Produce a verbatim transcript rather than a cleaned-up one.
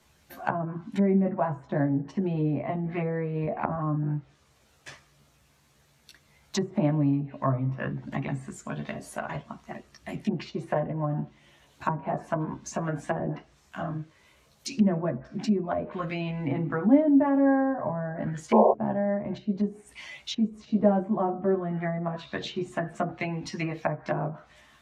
um, very Midwestern to me, and very um, just family oriented, I guess is what it is. So I love that. I think she said in one podcast, some someone said, um, do, you know, what do you like, living in Berlin better or in the States better? And she just, she, she does love Berlin very much, but she said something to the effect of,